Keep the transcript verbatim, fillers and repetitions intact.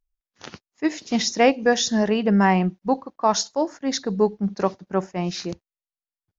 Fyftjin streekbussen ride mei in boekekast fol Fryske boeken troch de provinsje.